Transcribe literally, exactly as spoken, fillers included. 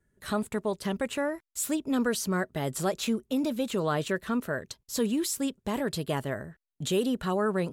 Comfortable temperature? Sleep Number Smart Beds let you individualize your comfort so you sleep better together. J D Power ranked